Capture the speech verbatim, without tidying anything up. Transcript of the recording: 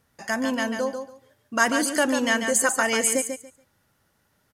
caminando, varios caminantes aparecen